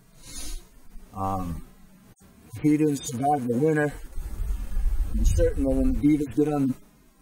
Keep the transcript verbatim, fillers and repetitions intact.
Um, he didn't survive the winter, and certainly when the Beavers get on